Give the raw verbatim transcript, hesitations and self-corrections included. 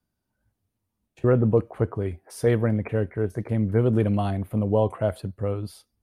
She read the book quickly, savoring the characters that came vividly to mind from the well-crafted prose.